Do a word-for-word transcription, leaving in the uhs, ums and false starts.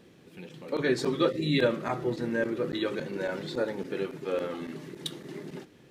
finished product. Okay, so we've got the um, apples in there, we've got the yogurt in there. I'm just adding a bit of um,